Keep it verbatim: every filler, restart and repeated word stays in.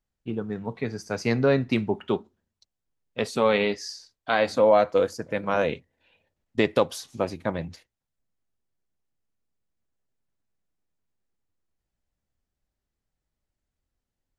y lo mismo que se está haciendo en Timbuktu. Eso es, a eso va todo este tema de, de tops, básicamente.